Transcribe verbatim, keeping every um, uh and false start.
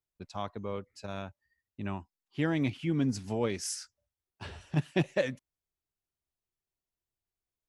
to talk about, uh, you know, hearing a human's voice.